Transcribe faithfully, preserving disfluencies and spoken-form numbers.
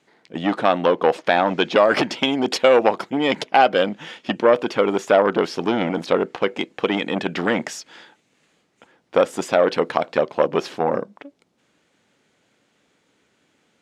A Yukon local found the jar containing the tow while cleaning a cabin. He brought the tow to the Sourdough Saloon and started put, putting it into drinks. Thus, the Sourdough Cocktail Club was formed.